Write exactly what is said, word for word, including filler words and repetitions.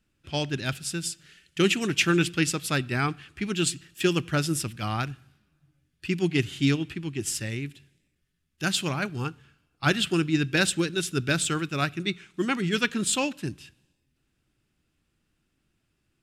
Paul did Ephesus? Don't you want to turn this place upside down? People just feel the presence of God. People get healed. People get saved. That's what I want. I just want to be the best witness, the best servant that I can be. Remember, you're the consultant.